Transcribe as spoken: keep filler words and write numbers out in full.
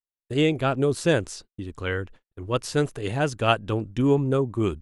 They ain't got no sense, he declared, and what sense they has got don't do 'em no good.